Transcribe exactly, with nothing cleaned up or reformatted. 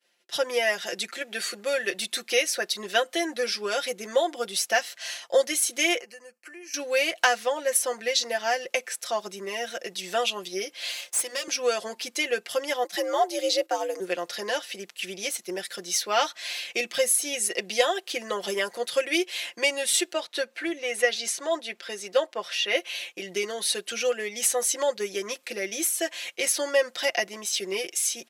Première du club de football du Touquet, soit une vingtaine de joueurs et des membres du staff, ont décidé de ne plus jouer avant l'Assemblée générale extraordinaire du vingt janvier. Ces mêmes joueurs ont quitté le premier entraînement dirigé par le nouvel entraîneur, Philippe Cuvillier, c'était mercredi soir. Ils précisent bien qu'ils n'ont rien contre lui, mais ne supportent plus les agissements du président Porchet. Ils dénoncent toujours le licenciement de Yannick Lalisse et sont même prêts à démissionner si